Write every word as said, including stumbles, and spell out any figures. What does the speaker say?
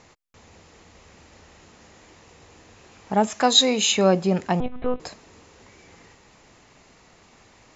расскажи еще один анекдот